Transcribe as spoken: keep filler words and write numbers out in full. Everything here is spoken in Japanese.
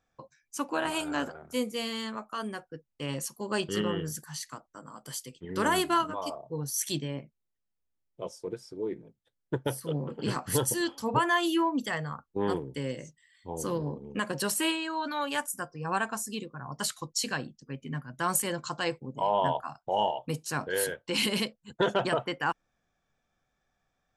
そこら辺が全然わかんなくって、そこが一番難うん。しかったな、私的には。ドライうん。バーが結ま構好きで、あ、あ、それすごいね。そう、いや、普通飛ばないよ、みたいな、なっうん。て、そう、うん。なんか女性用のやつだと柔らかすぎるから、私こっちがいいとか言って、なんか男性の硬い方で、なんああ、か、ああ、めっちゃ振っええ。てやってた。